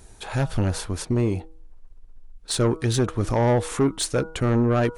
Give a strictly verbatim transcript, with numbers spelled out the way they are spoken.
It happeneth with me. So is it with all fruits that turn ripe